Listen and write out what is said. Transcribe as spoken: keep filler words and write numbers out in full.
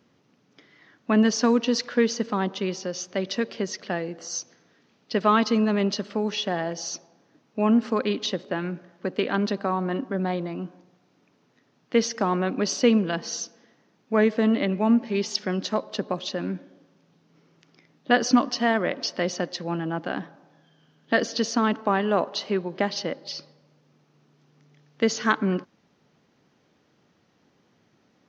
When the soldiers crucified Jesus, they took his clothes, dividing them into four shares, one for each of them, with the undergarment remaining. This garment was seamless, woven in one piece from top to bottom. "Let's not tear it," they said to one another. "Let's decide by lot who will get it." This happened